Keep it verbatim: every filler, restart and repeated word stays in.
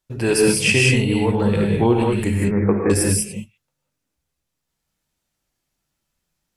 для смягчения его наиболее негативных последствий.